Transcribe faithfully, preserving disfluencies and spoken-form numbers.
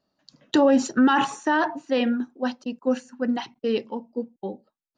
Doedd Martha ddim wedi gwrthwynebu o gwbl.